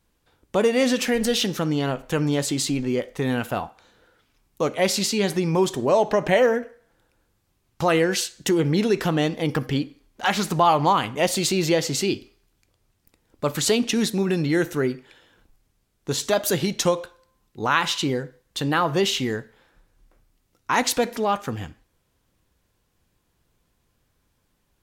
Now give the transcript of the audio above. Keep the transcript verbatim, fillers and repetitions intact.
But it is a transition from the from the S E C to the, to the N F L. Look, S E C has the most well-prepared players to immediately come in and compete. That's just the bottom line. S E C is the S E C. But for Saint Juste moving into year three, the steps that he took last year to now this year, I expect a lot from him.